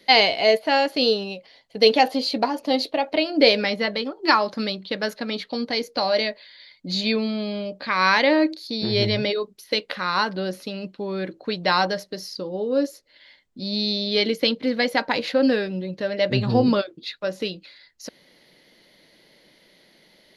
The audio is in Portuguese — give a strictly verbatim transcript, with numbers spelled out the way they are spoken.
É, essa, assim, você tem que assistir bastante pra aprender, mas é bem legal também, porque basicamente conta a história de um cara que ele é Uhum. meio obcecado, assim, por cuidar das pessoas, e ele sempre vai se apaixonando, então ele é bem Uhum. romântico, assim.